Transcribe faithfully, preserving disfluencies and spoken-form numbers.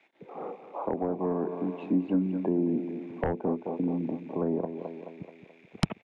However, each season they faltered in the playoffs.